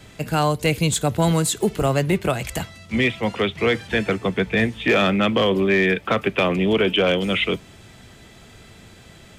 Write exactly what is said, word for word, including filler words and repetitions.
kao tehnička pomoć u provedbi projekta. Mi smo kroz projekt Centar kompetencija nabavili kapitalni uređaj u našoj